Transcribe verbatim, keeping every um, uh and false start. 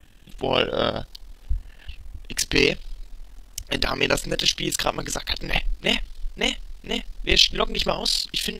wohl äh, X P. Da mir das nette Spiel jetzt gerade mal gesagt hat, ne, ne, ne, ne, wir locken nicht mal aus. Ich finde